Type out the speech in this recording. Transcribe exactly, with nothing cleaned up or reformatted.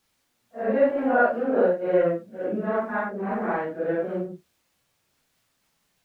A good thing about Zulu is that you don't have to memorize, but everything